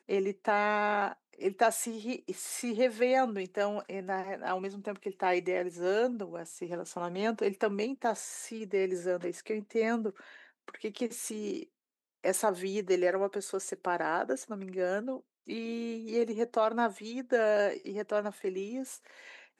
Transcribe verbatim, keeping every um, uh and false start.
Ele tá ele tá se re se revendo, então, eh, na ao mesmo tempo que ele tá idealizando esse relacionamento, ele também tá se idealizando, é isso que eu entendo, porque que esse essa vida ele era uma pessoa separada, se não me engano, e e ele retorna à vida e retorna feliz.